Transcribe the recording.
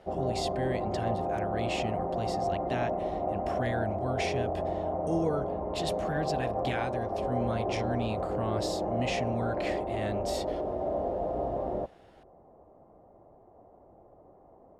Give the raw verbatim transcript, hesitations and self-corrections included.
Holy Spirit in times of adoration or places like that, in prayer and worship, or just prayers that I've gathered through my journey across mission work and